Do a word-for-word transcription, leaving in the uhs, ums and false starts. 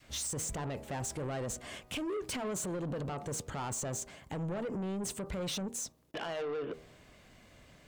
systemic vasculitis. Can you tell us a little bit about this process and what it means for patients? I was